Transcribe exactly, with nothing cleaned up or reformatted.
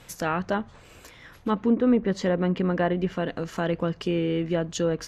stata, ma appunto mi piacerebbe anche magari di fare, fare qualche viaggio extra